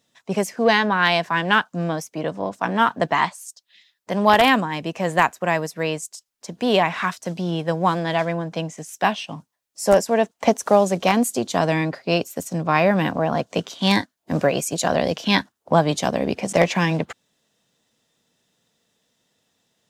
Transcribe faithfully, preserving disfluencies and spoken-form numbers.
Because who am I if I'm not the most beautiful, if I'm not the best? Then what am I? Because that's what I was raised to be. I have to be the one that everyone thinks is special. So it sort of pits girls against each other and creates this environment where like they can't embrace each other. They can't love each other because they're trying to